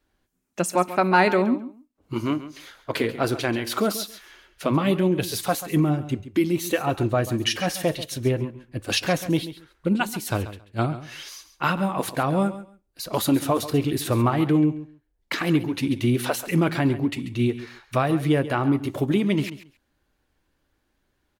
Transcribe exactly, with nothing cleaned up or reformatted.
Das Wort Vermeidung. Mhm. Okay, also kleiner Exkurs. Vermeidung, das ist fast immer die billigste Art und Weise, mit Stress fertig zu werden. Etwas stresst mich, dann lasse ich es halt. Ja. Aber auf Dauer, ist auch so eine Faustregel, ist Vermeidung keine gute Idee, fast immer keine gute Idee, weil wir damit die Probleme nicht